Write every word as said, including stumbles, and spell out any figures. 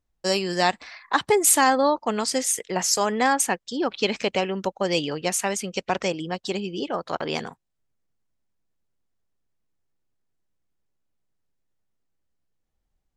puedo ayudar. ¿Has pensado, conoces las zonas aquí o quieres que te hable un poco de ello? ¿Ya sabes en qué parte de Lima quieres vivir o todavía no?